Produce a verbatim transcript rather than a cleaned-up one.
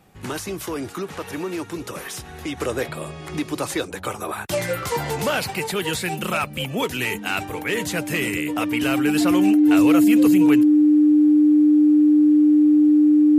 Más info en club patrimonio punto es. Y Prodeco, Diputación de Córdoba. Más que chollos en Rapimueble. Aprovechate. Apilable de salón, ahora ciento cincuenta.